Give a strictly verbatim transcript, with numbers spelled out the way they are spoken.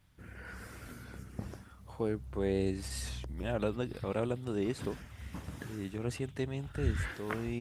Joder, pues, mira, hablando, ahora hablando de eso, eh, yo recientemente estoy